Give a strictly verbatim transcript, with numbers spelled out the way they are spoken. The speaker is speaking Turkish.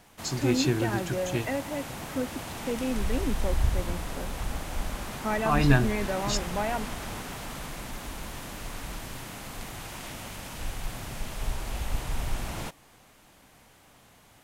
Nasıl diye çevrildi Türkçe? Evet evet, klasik şey değil değil mi Talk serisi? Hala aynen. Bir devam işte. Bayağı...